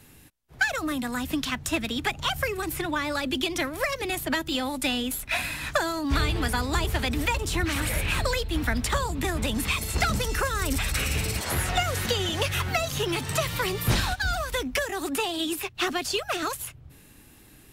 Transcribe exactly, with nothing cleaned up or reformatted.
I don't mind a life in captivity, but every once in a while I begin to reminisce about the old days. Oh, mine was a life of adventure, Mouse. Leaping from tall buildings, stopping crime, snow skiing, making a difference. Oh, the good old days. How about you, Mouse?